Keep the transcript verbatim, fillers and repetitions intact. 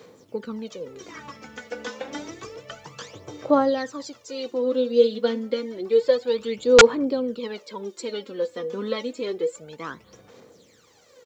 고 격리 중입니다. 코알라 서식지 보호를 위해 입안된 뉴사우스웨일즈 환경계획 정책을 둘러싼 논란이 재현됐습니다.